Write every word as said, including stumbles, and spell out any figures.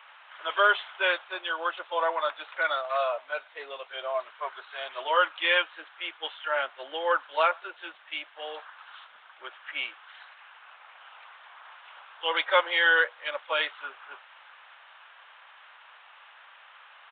And the verse that's in your worship folder, I want to just kind of uh, meditate a little bit on and focus in. The Lord gives his people strength. The Lord blesses his people with peace. Lord, we come here in a place that's